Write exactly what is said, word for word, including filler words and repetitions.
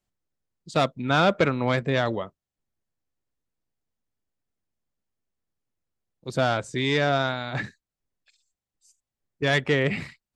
O sea, nada, pero no es de agua. O sea, sí, ah, ya que